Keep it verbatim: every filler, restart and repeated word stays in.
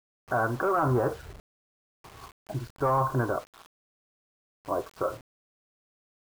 Um, go around the edge and just darken it up, like so.